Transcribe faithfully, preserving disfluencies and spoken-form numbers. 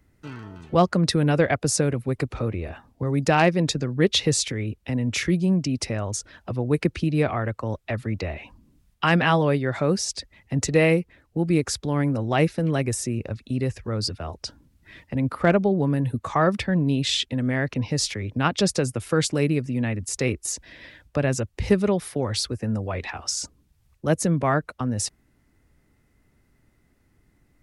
Welcome to another episode of Wikipedia, where we dive into the rich history and intriguing details of a Wikipedia article every day. I'm Alloy, your host, and today we'll be exploring the life and legacy of Edith Roosevelt, an incredible woman who carved her niche in American history, not just as the First Lady of the United States, but as a pivotal force within the White House. Let's embark on this